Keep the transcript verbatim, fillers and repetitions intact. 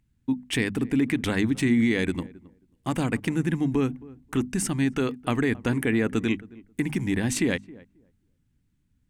ക്ഷേത്രത്തിലേക്ക് ഡ്രൈവ് ചെയ്യുകയായിരുന്നു. അത് അടയ്ക്കുന്നതിന് മുമ്പ് കൃത്യസമയത്ത് അവിടെ എത്താൻ കഴിയാത്തതിൽ എനിക്ക് നിരാശയായി.